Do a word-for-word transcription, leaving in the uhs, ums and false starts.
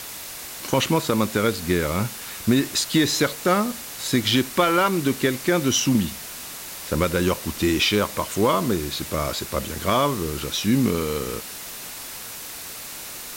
Franchement, ça m'intéresse guère, hein. Mais ce qui est certain, c'est que j'ai pas l'âme de quelqu'un de soumis. Ça m'a d'ailleurs coûté cher parfois, mais c'est pas, c'est pas bien grave, j'assume. Euh...